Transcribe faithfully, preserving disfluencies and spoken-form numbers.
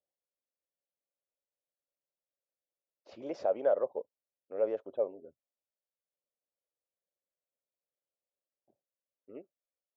Chile Sabina rojo. No lo había escuchado nunca. ¿Mm?